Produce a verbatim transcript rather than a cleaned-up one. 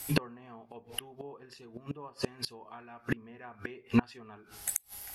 En el torneo obtuvo el segundo ascenso a la Primera B Nacional.